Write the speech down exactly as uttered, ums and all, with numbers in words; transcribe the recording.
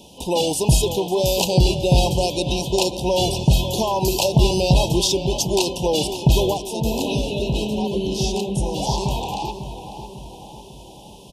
clothes. I'm sick of wearing hand-me-down raggedy hood clothes. Call me ugly, man, I wish a bitch would close. Go out to the